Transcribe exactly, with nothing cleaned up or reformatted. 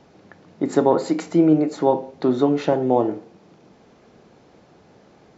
It's about sixty minutes' Walk to Zhongshan Mall